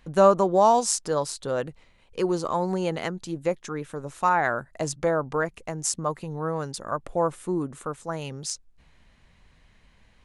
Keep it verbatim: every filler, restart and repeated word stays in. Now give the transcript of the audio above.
Though the walls still stood, it was only an empty victory for the fire, as bare brick and smoking ruins are poor food for flames.